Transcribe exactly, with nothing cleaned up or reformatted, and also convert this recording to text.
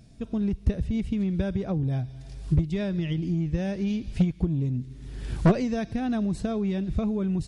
للتأفيف من باب أولى بجامع الإيذاء في كل، وإذا كان مساويا فهو المساوي